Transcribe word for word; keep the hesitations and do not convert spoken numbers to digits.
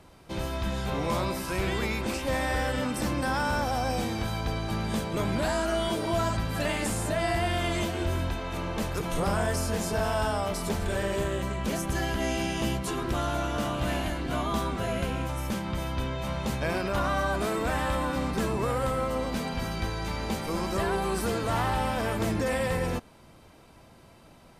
One thing we can't deny, no matter what they say, the price is ours to pay. Yesterday, tomorrow, and always, and all around the world, for those alive and dead.